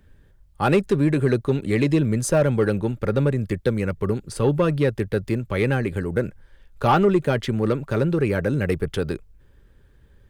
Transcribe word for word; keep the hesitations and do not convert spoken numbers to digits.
அனைத்து வீடுகளுக்கும் எளிதில் மின்சாரம் வழங்கும் பிரதமரின் திட்டம் எனப்படும் சௌபாக்யா திட்டத்தின் பயனாளிகளுடன் காணொலி காட்சி மூலம் கலந்துரையாடல் நடைபெற்றது.